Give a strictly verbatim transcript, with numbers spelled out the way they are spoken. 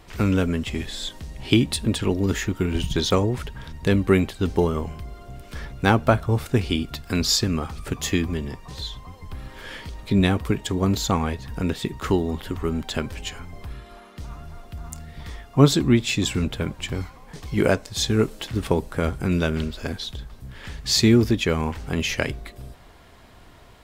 and lemon juice. Heat until all the sugar is dissolved, then bring to the boil. Now back off the heat and simmer for two minutes. You can now put it to one side and let it cool to room temperature. Once it reaches room temperature, you add the syrup to the vodka and lemon zest. Seal the jar and shake.